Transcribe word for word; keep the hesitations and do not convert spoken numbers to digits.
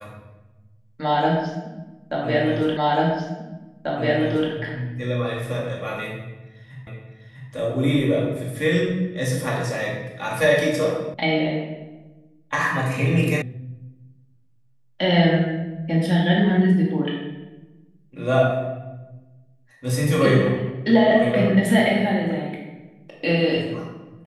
معرفش. طب يلا آه، دورك. معرفش. طب يلا ماشي، دورك. نتكلم عن الفرق بعدين. طب قولي لي بقى، في فيلم آسف على الإزعاج، عارفاه أكيد صح؟ ايوه، ايوه. أحمد حلمي كان. أم. كان شغال مهندس ديكور. لا، بس أنت ال- قريبة. لا، لا، قريبة كان أوي. اسف اسف على الازعاج. أه.